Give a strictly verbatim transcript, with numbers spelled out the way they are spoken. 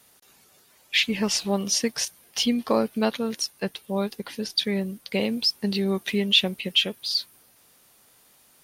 She has won six team gold medals at World Equestrian Games and European Championships.